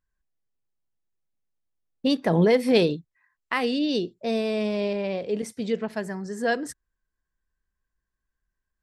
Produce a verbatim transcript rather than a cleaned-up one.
Então, levei. Aí, eh, eles pediram para fazer uns exames.